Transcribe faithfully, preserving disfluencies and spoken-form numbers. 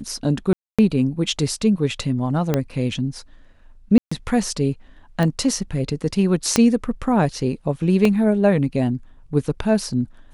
and good breeding which distinguished him on other occasions, Missus Presty anticipated that he would see the propriety of leaving her alone again with the person